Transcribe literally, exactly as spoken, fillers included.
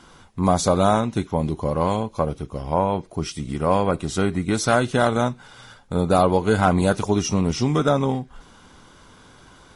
مثلا تکواندوکارا، کاراتکاها، کشتیگیرا و کسای دیگه سعی کردن در واقع حمیت خودشون رو نشون بدن و